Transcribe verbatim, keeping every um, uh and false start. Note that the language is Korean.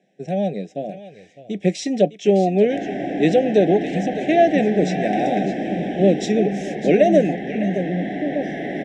그 상황에서 이 백신 접종을 예정대로 계속 해야 되는 것이냐. 뭐 지금 원래는